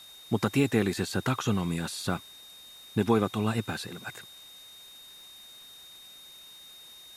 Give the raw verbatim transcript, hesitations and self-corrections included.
mutta tieteellisessä taksonomiassa ne voivat olla epäselvät.